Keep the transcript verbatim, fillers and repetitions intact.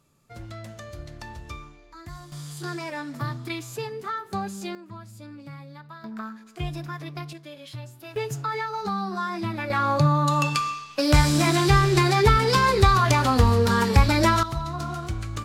С номером два, три, семь, два, восемь, восемь, ля-ля, пока. В третий, два, три, пять, четыре, шесть, девять, о-ля-ла-ла-ла, ля-ля-ля-о. Ля-ля-ля-ля-ля-ля-ля-ля-ля, ля-ла-ла-ла, ля-ля-ля-о.